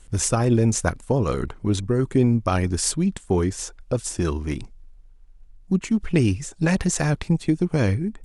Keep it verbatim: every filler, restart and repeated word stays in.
The silence that followed was broken by the sweet voice of Sylvie. "Would you please let us out into the road?"